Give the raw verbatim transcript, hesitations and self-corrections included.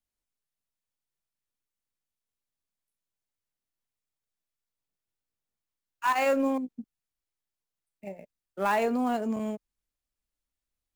Lá eu não, é, lá eu não, eu não